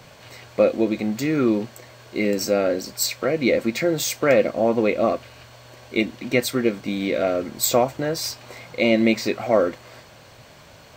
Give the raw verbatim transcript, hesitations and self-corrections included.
But what we can do is, uh, is it spread? Yeah, if we turn the spread all the way up, it gets rid of the um, softness and makes it hard.